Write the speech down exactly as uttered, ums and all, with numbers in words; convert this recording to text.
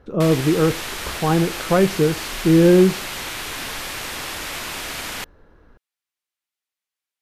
of the Earth's climate crisis is